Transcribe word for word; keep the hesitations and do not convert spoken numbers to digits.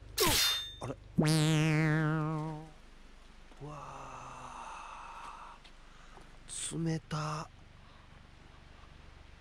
あれ、うわー、冷た。